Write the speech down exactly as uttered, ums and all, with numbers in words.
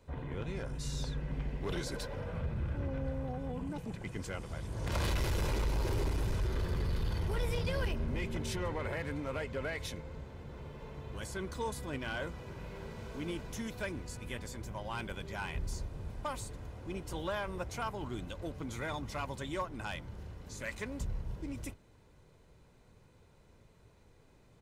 Curious. What is it? Oh, nothing to be concerned about. What is he doing? Making sure we're headed in the right direction. Listen closely now. We need two things to get us into the land of the Giants. First, we need to learn the travel rune that opens realm travel to Jotunheim. Second, we need to